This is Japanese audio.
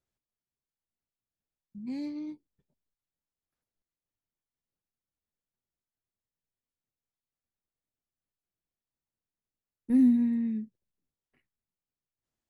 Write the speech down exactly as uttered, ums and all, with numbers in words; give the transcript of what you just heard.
ねえ。うんうん